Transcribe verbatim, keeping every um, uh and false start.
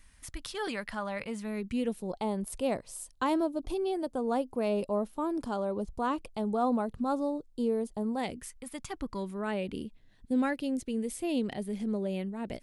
This peculiar color is very beautiful and scarce. I am of opinion that the light gray or fawn color with black and well-marked muzzle, ears, and legs is the typical variety, the markings being the same as the Himalayan rabbit.